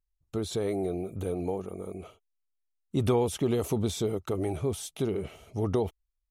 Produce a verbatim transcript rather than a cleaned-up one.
för sängen den morgonen. Idag skulle jag få besök av min hustru, vår dotter.